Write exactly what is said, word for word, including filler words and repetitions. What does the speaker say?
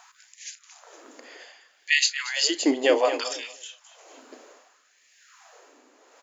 песня увезите меня в андахай